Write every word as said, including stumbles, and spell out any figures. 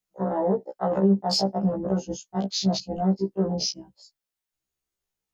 Corregut, el riu passa per nombrosos parcs nacionals i provincials.